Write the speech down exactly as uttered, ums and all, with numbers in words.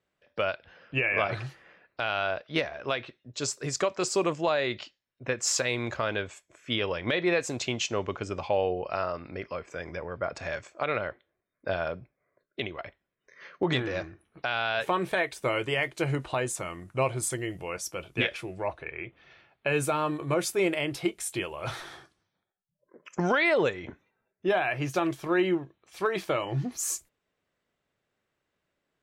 but yeah, like, yeah. uh, yeah, like just he's got this sort of like that same kind of feeling. Maybe that's intentional because of the whole um, Meatloaf thing that we're about to have. I don't know. Uh, anyway, we'll get mm. there. Uh, Fun fact, though, the actor who plays him, not his singing voice, but the yeah. actual Rocky, is um, mostly an antique stealer. Really? Yeah, he's done three three films.